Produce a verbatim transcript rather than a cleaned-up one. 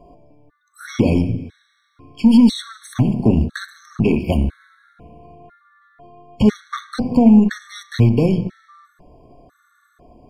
Vậy Chúa Giêsu hãy cùng để rằng thầy các con về đây.